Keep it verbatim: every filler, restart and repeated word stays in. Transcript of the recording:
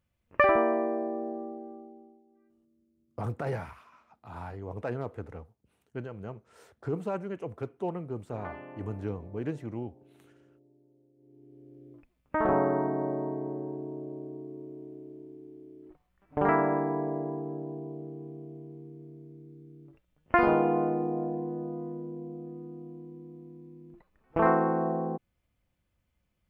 왕따야. 아, 이 왕따 연합회더라고. 왜냐면, 검사 중에 좀 겉도는 검사, 임원정, 뭐 이런 식으로.